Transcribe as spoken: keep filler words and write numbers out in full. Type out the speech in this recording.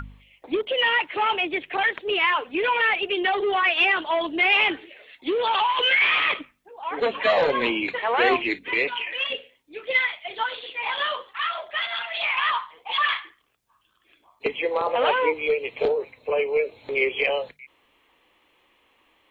You cannot come and just curse me out. You don't even know who I am, old man. You old man! Who are you? What's calling me, you crazy bitch? You cannot. It's all you can say hello. Oh, come over here. Oh, did your mama not give you any toys to play with when you was young?